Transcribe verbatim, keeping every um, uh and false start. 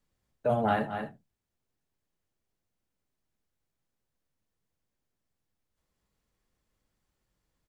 Todo mal, mal.